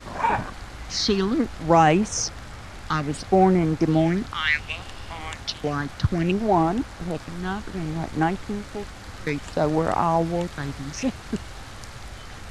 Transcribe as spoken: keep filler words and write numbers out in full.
Sheila Rice. I was born in Des Moines, Iowa on July twenty-first. I had another in like nineteen fifty-three, so we're all war babies.